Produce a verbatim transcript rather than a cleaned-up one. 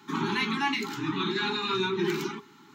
చూడండి